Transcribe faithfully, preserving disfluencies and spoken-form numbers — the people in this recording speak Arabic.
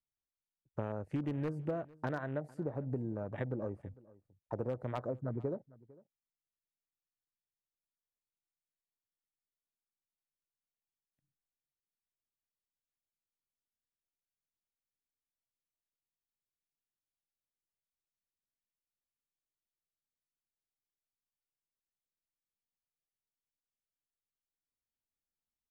ففي بالنسبه انا عن نفسي بحب ال... بحب الايفون. حضرتك كان معاك ايفون قبل كده؟